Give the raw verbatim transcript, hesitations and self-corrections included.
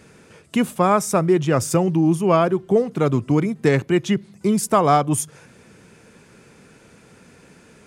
que faça a mediação do usuário com tradutor e intérprete instalados